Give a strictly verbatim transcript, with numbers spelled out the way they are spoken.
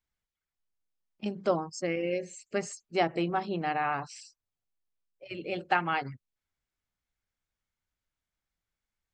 Entonces, pues ya te imaginarás el, el tamaño.